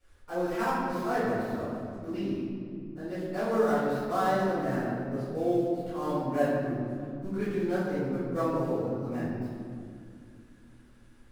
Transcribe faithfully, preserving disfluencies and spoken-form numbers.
I would half beside myself, believe, and if ever I despised a man, it was old Tom Redruth, who could do nothing but grumble and lament.